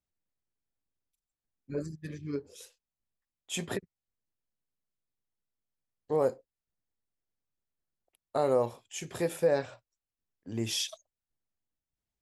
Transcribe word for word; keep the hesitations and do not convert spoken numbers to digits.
Vas-y, c'est le jeu. Tu pré... Ouais. Alors, tu préfères les chats